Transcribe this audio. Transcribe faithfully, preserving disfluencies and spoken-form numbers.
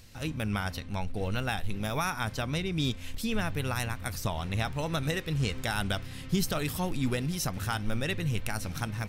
เอ้ยมันมาจากมองโกนั่นแหละถึงแม้ว่าอาจจะไม่ได้มีที่มาเป็นลายลักษณ์อักษรนะครับเพราะว่ามันไม่ได้เป็นเหตุการณ์แบบ historical event ที่สำคัญมันไม่ได้เป็นเหตุการณ์สำคัญทาง